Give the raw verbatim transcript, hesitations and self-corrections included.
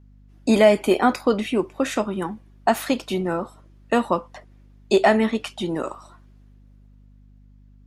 Il a été introduit au Proche-Orient, Afrique du Nord, Europe et Amérique du Nord.